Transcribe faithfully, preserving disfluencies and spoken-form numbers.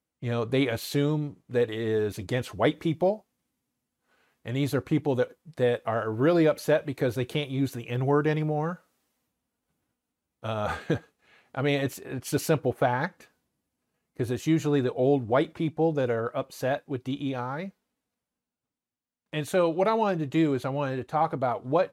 you know, they assume that it is against white people. And these are people that, that are really upset because they can't use the N-word anymore. Uh, I mean, it's, it's a simple fact, because it's usually the old white people that are upset with D E I. And so what I wanted to do is I wanted to talk about what